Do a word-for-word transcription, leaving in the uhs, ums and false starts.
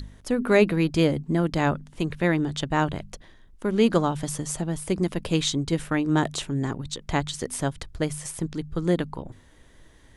Sir Gregory did, no doubt, think very much about it, for legal offices have a signification differing much from that which attaches itself to places simply political.